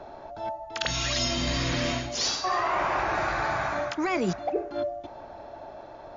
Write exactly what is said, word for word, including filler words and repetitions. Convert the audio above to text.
Ready.